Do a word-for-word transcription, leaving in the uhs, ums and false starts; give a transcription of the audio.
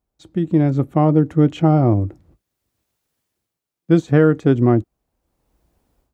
speaking as a father to a child. This heritage, my